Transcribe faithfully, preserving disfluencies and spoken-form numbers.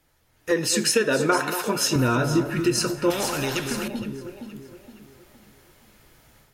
Elle succède à Marc Francina, député sortant Les Républicains.